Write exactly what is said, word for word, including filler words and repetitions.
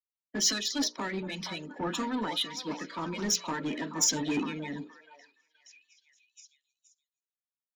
The Socialist Party maintained cordial relations with the Communist Party of the Soviet Union.